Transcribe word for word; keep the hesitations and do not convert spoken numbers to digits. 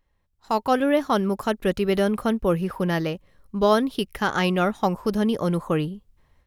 সকলোৰে সন্মুখত প্ৰতিবেদনখন পঢ়ি শুনালে বন শিক্ষা আইনৰ সংশোধনী অনুসৰি